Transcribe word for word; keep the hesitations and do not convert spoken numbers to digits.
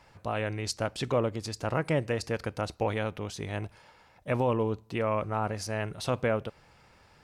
paljon niistä psykologisista rakenteista, jotka taas pohjautuu siihen evoluutionaariseen sopeutumiseen.